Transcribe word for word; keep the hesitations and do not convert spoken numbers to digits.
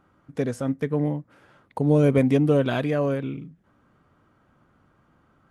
interesante como, como dependiendo del área o del,